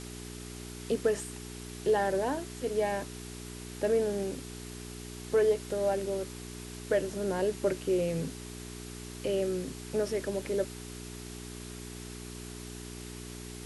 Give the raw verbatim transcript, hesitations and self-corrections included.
Y pues la verdad sería también un proyecto algo personal porque, em, no sé, como que lo